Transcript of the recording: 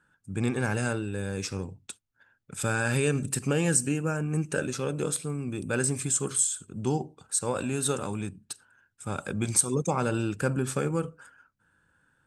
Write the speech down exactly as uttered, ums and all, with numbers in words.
بننقل عليها الاشارات. فهي بتتميز بيه بقى ان انت الاشارات دي اصلا بيبقى لازم فيه سورس ضوء سواء ليزر او ليد، فبنسلطه على الكابل الفايبر.